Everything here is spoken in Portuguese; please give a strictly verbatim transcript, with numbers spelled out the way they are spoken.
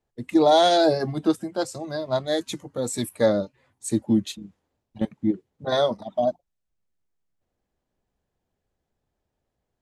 É que lá é muita ostentação, né? Lá não é tipo pra você ficar, você curtir tranquilo. Não, tá,